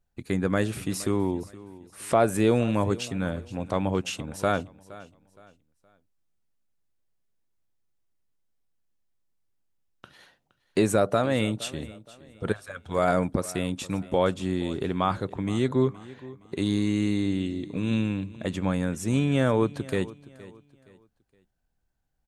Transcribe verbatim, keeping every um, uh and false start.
Fica ainda mais difícil fazer uma rotina, montar uma rotina, sabe? Exatamente. Por exemplo, ah, um paciente não pode, ele marca comigo e um é de manhãzinha, outro que é